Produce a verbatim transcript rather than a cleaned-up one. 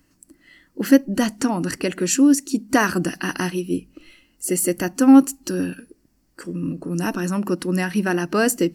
au fait d'attendre quelque chose qui tarde à arriver. C'est cette attente de, qu'on, qu'on a, par exemple, quand on arrive à la poste et